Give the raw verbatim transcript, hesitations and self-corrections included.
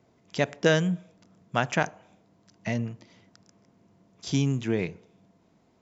Captain and Keandre